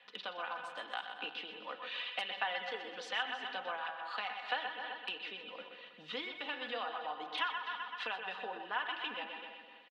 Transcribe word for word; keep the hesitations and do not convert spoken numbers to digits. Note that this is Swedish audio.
utav våra anställda är kvinnor. Eller färre än tio procent utav våra chefer är kvinnor. Vi behöver göra vad vi kan för att behålla den kvinnliga